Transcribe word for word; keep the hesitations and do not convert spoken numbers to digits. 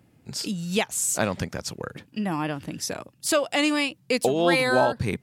Yes. I don't think that's a word. No, I don't think so. So anyway, it's old rare. Old wallpaper.